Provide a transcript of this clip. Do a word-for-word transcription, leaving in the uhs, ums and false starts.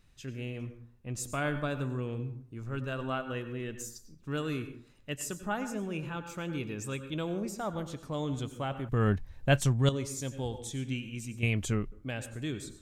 It's your game. Inspired by The Room. You've heard that a lot lately. It's really, it's surprisingly how trendy it is. Like, you know, when we saw a bunch of clones of Flappy Bird, that's a really simple two D easy game to mass produce.